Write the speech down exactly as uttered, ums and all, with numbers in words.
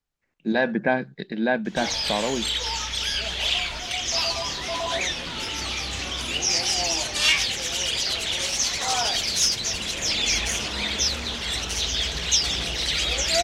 اللاعب بتاع اللاعب بتاعك الشعراوي.